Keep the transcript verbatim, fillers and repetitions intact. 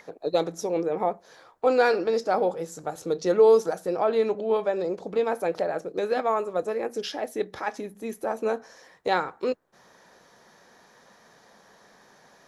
da bezogen in seinem Haus. Und dann bin ich da hoch. Ich so, was ist mit dir los? Lass den Olli in Ruhe. Wenn du ein Problem hast, dann klär das mit mir selber und so was. So die ganze Scheiße hier, Partys, dies, das, ne? Ja, und